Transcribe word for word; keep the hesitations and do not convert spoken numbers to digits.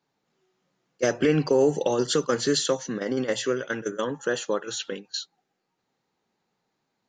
Caplin Cove also consists of many natural underground freshwater springs.